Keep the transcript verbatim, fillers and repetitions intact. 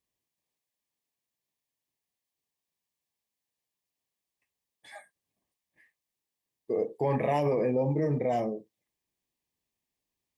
Conrado, el hombre honrado.